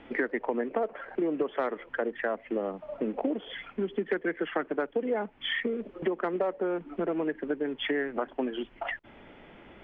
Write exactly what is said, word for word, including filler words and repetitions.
Cred că e comentat, e un dosar care se află în curs, justiția trebuie să-și facă datoria și deocamdată rămâne să vedem ce va spune justiția.